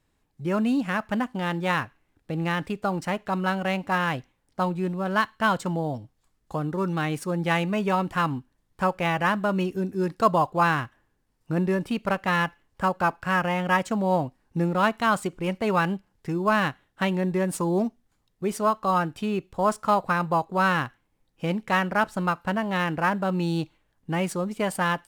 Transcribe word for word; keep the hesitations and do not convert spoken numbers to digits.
เดี๋ยวนี้หาพนักงานยากเป็นงานที่ต้องใช้กำลังแรงกายต้องยืนวันละเก้าชั่วโมงคนรุ่นใหม่ส่วนใหญ่ไม่ยอมทำเท่าแก่ร้านบะหมี่อื่นๆก็บอกว่าเงินเดือนที่ประกาศเท่ากับค่าแรงรายชั่วโมงหนึ่งร้อยเก้าสิบเหรียญไต้หวันถือว่าให้เงินเดือนสูงวิศวกรที่โพสต์ข้อความบอกว่าเห็นการรับสมัครพนักงานร้านบะหมี่ในสวนวิทยาศาสตร์